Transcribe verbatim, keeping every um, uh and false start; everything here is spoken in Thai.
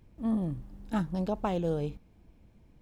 อืมอ่ะงั้นก็ไปเลย